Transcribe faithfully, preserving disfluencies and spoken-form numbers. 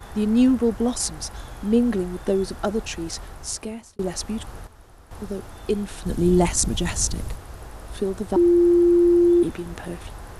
the innumerable blossoms mingling with those of other trees scarcely less beautiful, although infinitely less majestic, fill the valley of Arabian perfume.